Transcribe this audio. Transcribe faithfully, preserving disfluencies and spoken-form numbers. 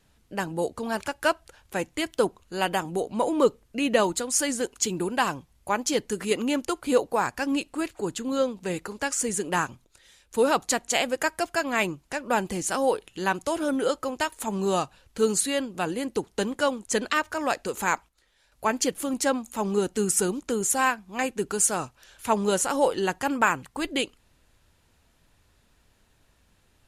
Đảng bộ công an các cấp phải tiếp tục là đảng bộ mẫu mực đi đầu trong xây dựng chỉnh đốn Đảng, quán triệt thực hiện nghiêm túc hiệu quả các nghị quyết của Trung ương về công tác xây dựng Đảng, phối hợp chặt chẽ với các cấp các ngành, các đoàn thể xã hội làm tốt hơn nữa công tác phòng ngừa, thường xuyên và liên tục tấn công, trấn áp các loại tội phạm, quán triệt phương châm phòng ngừa từ sớm từ xa ngay từ cơ sở, phòng ngừa xã hội là căn bản quyết định.